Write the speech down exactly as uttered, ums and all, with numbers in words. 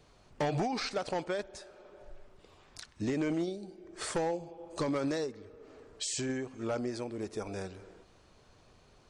Embouche la trompette, l'ennemi fond comme un aigle sur la maison de l'Éternel.